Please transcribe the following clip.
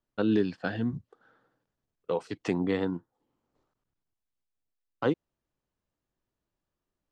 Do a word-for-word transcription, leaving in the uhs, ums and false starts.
خلّي فاهم، لو في بتنجان. أيوه.